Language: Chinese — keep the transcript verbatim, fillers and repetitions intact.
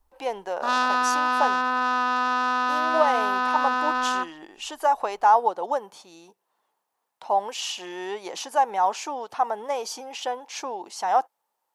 变得很兴奋，因为他们不只是在回答我的问题，同时也是在描述他们内心深处想要